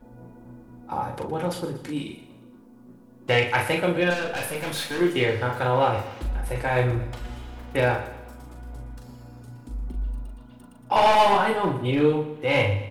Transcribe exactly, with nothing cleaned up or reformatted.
Uh, but what else would it be? Dang, I think I'm gonna, I think I'm screwed here, not gonna lie. I think I'm, yeah. Oh, I know Mew. Dang.